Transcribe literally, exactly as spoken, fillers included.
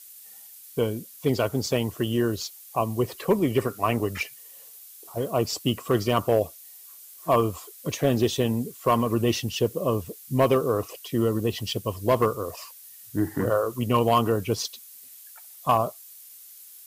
the things I've been saying for years um, with totally different language. I, I speak, for example, of a transition from a relationship of Mother Earth to a relationship of Lover Earth, mm-hmm. where we no longer just uh,